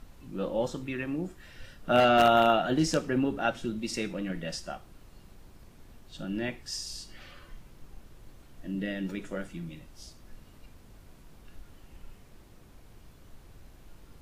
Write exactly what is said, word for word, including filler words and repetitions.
will also be removed. Uh, a list of removed apps will be saved on your desktop. So next, and then wait for a few minutes.